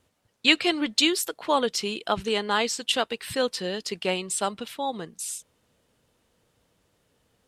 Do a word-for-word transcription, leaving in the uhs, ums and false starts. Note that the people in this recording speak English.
You can reduce the quality of the anisotropic filter to gain some performance.